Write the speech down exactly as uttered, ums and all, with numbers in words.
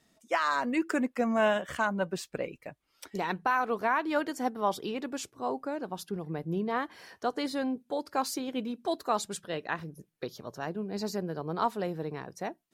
ja, nu kan ik hem uh, gaan uh, bespreken. Ja, en Parel Radio, dat hebben we al eerder besproken. Dat was toen nog met Nina. Dat is een podcastserie die podcast bespreekt. Eigenlijk een beetje wat wij doen. En zij zenden dan een aflevering uit, hè?